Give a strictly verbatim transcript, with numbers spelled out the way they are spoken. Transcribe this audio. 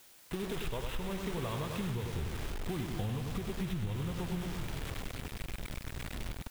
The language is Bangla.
তুমি তো সবসময় কেবল আমাকেই বকো, কই অনককে তো কিছু বলো না কখনো।